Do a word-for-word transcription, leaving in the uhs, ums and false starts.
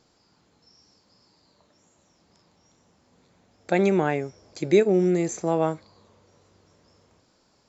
понимаю тебе умные слова